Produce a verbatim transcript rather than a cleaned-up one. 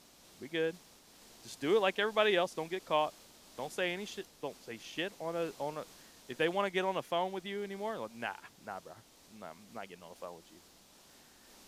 We good. Just do it like everybody else. Don't get caught. Don't say any shit. Don't say shit on a on a. If they want to get on the phone with you anymore, like, nah, nah, bro. Nah, I'm not getting on the phone with you.